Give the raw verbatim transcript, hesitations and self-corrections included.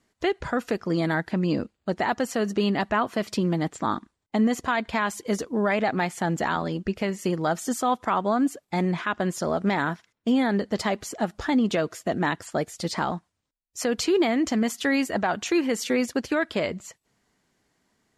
fit perfectly in our commute, with the episodes being about fifteen minutes long. And this podcast is right up my son's alley because he loves to solve problems and happens to love math and the types of punny jokes that Max likes to tell. So tune in to Mysteries About True Histories with your kids.